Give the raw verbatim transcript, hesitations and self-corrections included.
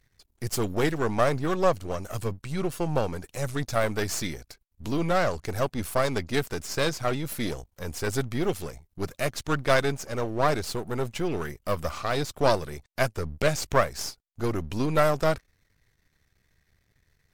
It's a way to remind your loved one of a beautiful moment every time they see it. Blue Nile can help you find the gift that says how you feel and says it beautifully, with expert guidance and a wide assortment of jewelry of the highest quality at the best price. Go to Blue Nile dot com.